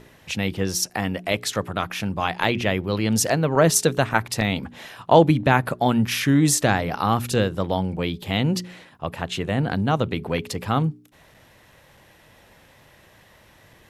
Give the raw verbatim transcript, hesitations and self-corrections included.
Sneakers and extra production by A J Williams and the rest of the Hack team. I'll be back on Tuesday after the long weekend. I'll catch you then. Another big week to come.